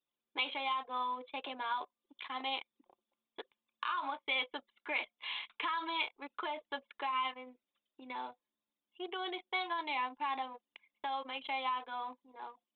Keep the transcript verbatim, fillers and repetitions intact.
Make sure y'all go check him out. Comment. I almost said subscribe. Comment, request, subscribe, and, you know, he doing his thing on there. I'm proud of him. So make sure y'all go, you know,